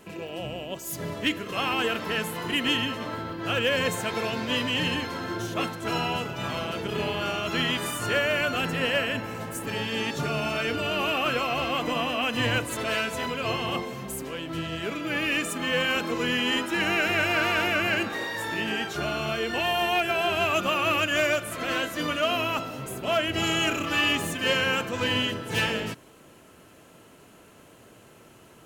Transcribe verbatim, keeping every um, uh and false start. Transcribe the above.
Голос, играй, оркестр, греми на весь огромный мир. Шахтер, награды все надень. Встречай, моя донецкая земля, свой мирный светлый день. Встречай, моя донецкая земля, свой мирный светлый день.